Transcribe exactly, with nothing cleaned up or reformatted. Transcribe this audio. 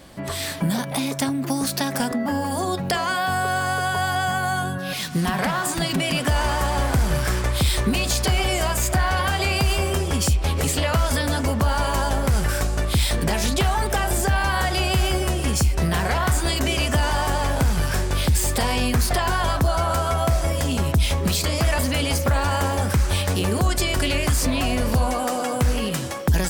На этом пусто, как будто на разных берегах мечты остались, и слезы на губах дождем казались. На разных берегах стоим с тобой, мечты разбились в прах и утекли с Невой.